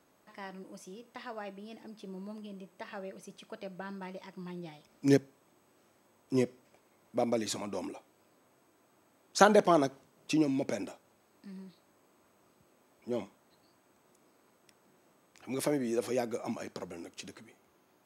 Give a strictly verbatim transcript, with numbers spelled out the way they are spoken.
yaakaaroon aussi taxawaay bi ngeen am ci moom moom ngeen di taxawee aussi ci côté Bambaly ak Mandiaye. ñëpp ñëpp Bambaly sama doom la ça dépend nag ci ñoom Mopenda. ñoom xam nga famille bi dafa yàgg am ay problème nag ci dëkk bi.